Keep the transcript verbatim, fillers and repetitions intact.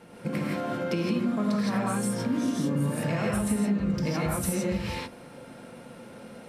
Den Podcast nicht nur für Ärztinnen und Ärzte,